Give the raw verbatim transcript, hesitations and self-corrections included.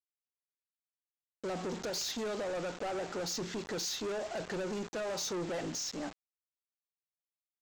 L'aportació de l'adequada classificació acredita la solvència.